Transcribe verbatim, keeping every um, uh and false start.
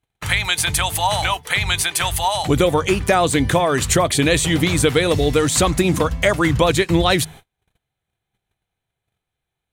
Payments until fall. No payments until fall. With over eight thousand cars, trucks, and S U Vs available, there's something for every budget and lifestyle.